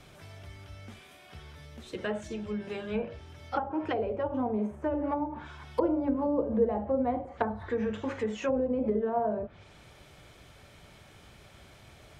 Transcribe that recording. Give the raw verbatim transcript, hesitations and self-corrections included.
Je sais pas si vous le verrez. Par contre l'highlighter j'en mets seulement au niveau de la pommette parce que je trouve que sur le nez déjà euh,